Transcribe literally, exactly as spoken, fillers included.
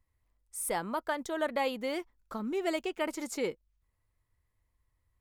செம்ம கன்ட்ரோலர்டா இது, கம்மி விலைக்கே கிடைச்சிடுச்சு.